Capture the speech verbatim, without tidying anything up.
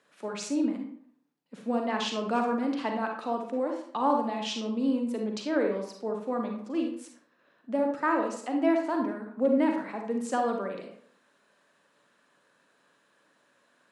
for seamen. If one national government had not called forth all the national means and materials for forming fleets, their prowess and their thunder would never have been celebrated.